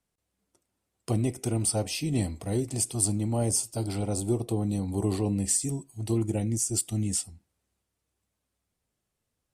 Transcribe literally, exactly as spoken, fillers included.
По некоторым сообщениям, правительство занимается также развертыванием вооруженных сил вдоль границы с Тунисом.